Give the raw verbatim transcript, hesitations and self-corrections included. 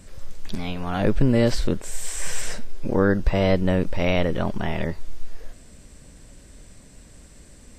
Now you want to open this with WordPad, Notepad, it don't matter.